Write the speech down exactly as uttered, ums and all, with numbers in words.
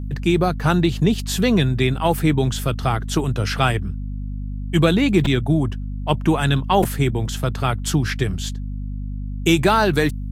Der Arbeitgeber kann dich nicht zwingen, den Aufhebungsvertrag zu unterschreiben. Überlege dir gut, ob du einem Aufhebungsvertrag zustimmst. Egal welche